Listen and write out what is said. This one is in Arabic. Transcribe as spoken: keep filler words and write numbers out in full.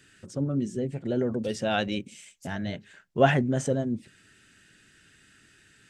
تصمم ازاي في خلال الربع ساعة دي؟ يعني واحد مثلا